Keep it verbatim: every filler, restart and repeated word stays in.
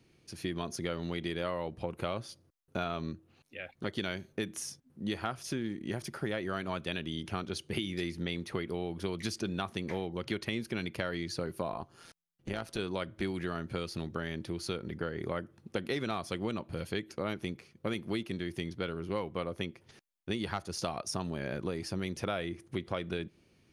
a few months ago when we did our old podcast. Um, yeah. Like, you know, it's, you have to, you have to create your own identity. You can't just be these meme tweet orgs or just a nothing org. Like, your team's going to carry you so far. You have to like build your own personal brand to a certain degree. Like, like even us, like we're not perfect. I don't think, I think we can do things better as well. But I think, I think you have to start somewhere at least. I mean, today we played the